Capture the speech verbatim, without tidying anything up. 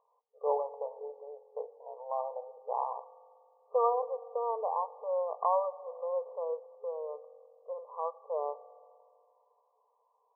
go into a new news station and learn a new job. So I understand that after all of your military experience in healthcare,